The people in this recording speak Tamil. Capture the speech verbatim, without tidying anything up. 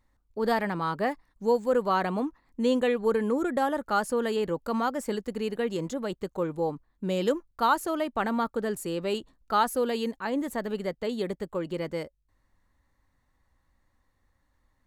உதாரணமாக, ஒவ்வொரு வாரமும் நீங்கள் ஒரு நூறு டாலர் காசோலையை ரொக்கமாக செலுத்துகிறீர்கள் என்று வைத்துக்கொள்வோம், மேலும் காசோலை பணமாக்குதல் சேவை காசோலையின் ஐந்து சதவிகிதத்தை எடுத்துக்கொள்கிறது.